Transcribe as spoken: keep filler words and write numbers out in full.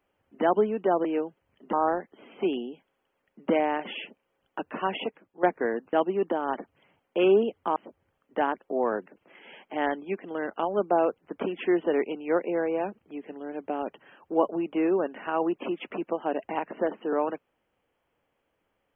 w w w dot r c dash akashic records w dot a f dot org. And you can learn all about the teachers that are in your area. You can learn about what we do and how we teach people how to access their own